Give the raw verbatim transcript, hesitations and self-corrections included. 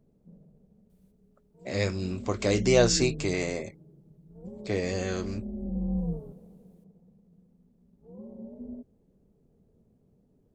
Em, porque hay días sí que, que em,